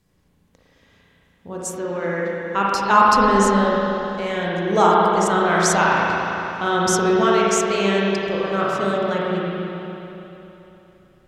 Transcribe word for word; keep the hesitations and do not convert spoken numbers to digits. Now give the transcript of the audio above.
what's the word, Opt- optimism and luck is on our side. Um, so we want to expand, but we're not feeling like we